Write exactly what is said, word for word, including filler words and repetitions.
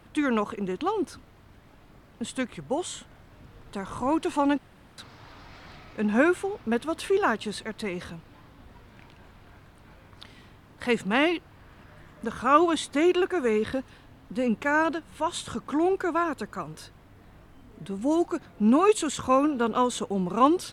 duur nog in dit land. Een stukje bos, ter grootte van een k***. Een heuvel met wat villaatjes ertegen. Geef mij de grauwe stedelijke wegen, de in kade vastgeklonken waterkant. De wolken nooit zo schoon dan als ze omrand